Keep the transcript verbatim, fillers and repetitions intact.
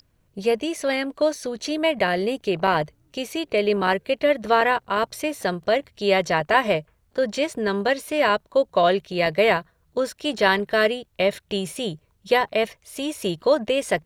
यदि स्वयं को सूची में डालने के बाद किसी टेलीमार्केटर द्वारा आपसे संपर्क किया जाता है, तो जिस नंबर से आपको कॉल किया गया, उसकी जानकारी एफ़ टी सी या एफ़ सी सी को दे सकते हैं।